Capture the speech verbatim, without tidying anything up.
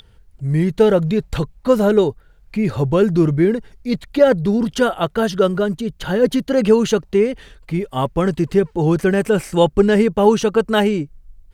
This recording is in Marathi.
मी तर अगदी थक्क झालो की हबल दुर्बीण इतक्या दूरच्या आकाशगंगांची छायाचित्रे घेऊ शकते की आपण तिथे पोहोचण्याचं स्वप्नही पाहू शकत नाही!